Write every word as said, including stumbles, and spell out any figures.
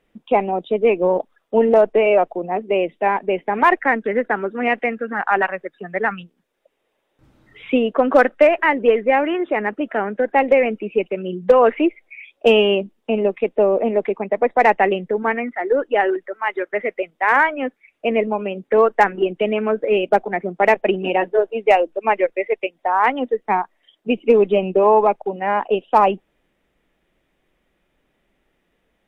que anoche llegó un lote de vacunas de esta, de esta marca, entonces estamos muy atentos a, a la recepción de la misma. Sí, con corte al diez de abril se han aplicado un total de veintisiete mil dosis, eh, en lo que to, en lo que cuenta pues para talento humano en salud y adulto mayor de setenta años. En el momento también tenemos eh, vacunación para primeras dosis de adulto mayor de setenta años, se está distribuyendo vacuna eh, Pfizer.